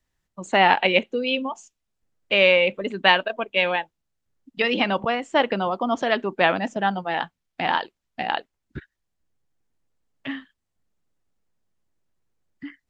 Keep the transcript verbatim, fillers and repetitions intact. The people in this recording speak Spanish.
O sea, ahí estuvimos, eh, felicitarte porque, bueno, yo dije, no puede ser que no va a conocer al tupear venezolano, me da, me da algo, me da algo.